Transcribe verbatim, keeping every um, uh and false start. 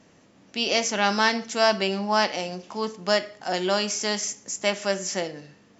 P S Raman Chua Beng Huat and Cuthbert Aloysius Shepherdson